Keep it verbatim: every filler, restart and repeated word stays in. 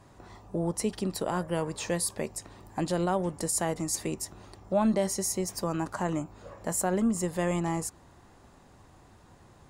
We will take him to Agra with respect, and Jalal would decide his fate. One day she says to Anakali that Salim is a very nice guy.